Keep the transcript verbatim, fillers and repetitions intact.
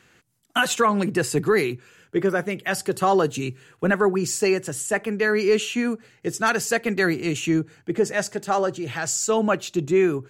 I strongly disagree, because I think eschatology, whenever we say it's a secondary issue, it's not a secondary issue because eschatology has so much to do